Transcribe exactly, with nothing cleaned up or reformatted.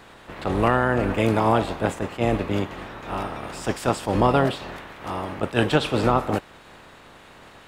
to learn and gain knowledge the best they can to be uh, successful mothers, um, but there just was not the